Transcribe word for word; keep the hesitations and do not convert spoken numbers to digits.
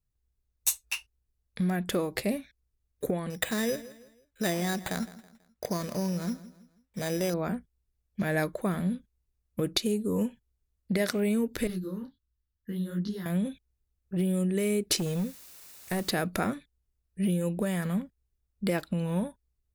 Matoke, kwon kal, layata, kwon unga, malewa, malakwang, otego, dek ringo pego, ringo dyang, ringo lee tim, atapa, ringo gweno, dek ngo.